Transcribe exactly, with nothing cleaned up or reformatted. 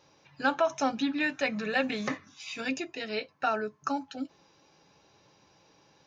L'importante bibliothèque de l'abbaye fut récupérée par le canton.